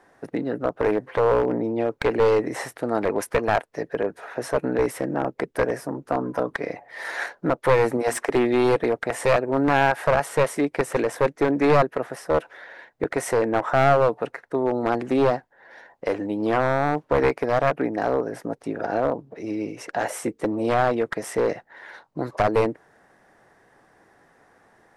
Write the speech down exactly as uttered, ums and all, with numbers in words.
Los niños no, por ejemplo, un niño que le dices tú no le gusta el arte, pero el profesor le dice no, que tú eres un tonto, que no puedes ni escribir, yo que sé, alguna frase así que se le suelte un día al profesor, yo que sé, enojado porque tuvo un mal día. El niño puede quedar arruinado, desmotivado, y así tenía, yo que sé, un talento